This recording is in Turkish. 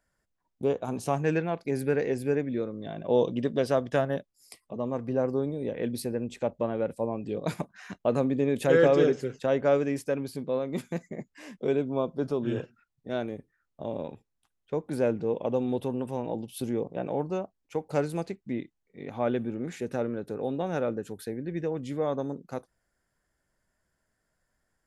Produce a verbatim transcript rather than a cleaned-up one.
Ve hani sahnelerini artık ezbere ezbere biliyorum yani. O gidip mesela bir tane adamlar bilardo oynuyor ya, elbiselerini çıkart bana ver falan diyor. Adam bir deniyor, çay Evet, kahve de evet, evet. çay kahve de ister misin falan gibi. Öyle bir muhabbet oluyor. Yani aa, çok güzeldi o. Adam motorunu falan alıp sürüyor. Yani orada çok karizmatik bir e, hale bürünmüş ya Terminator. Ondan herhalde çok sevildi. Bir de o civa adamın kat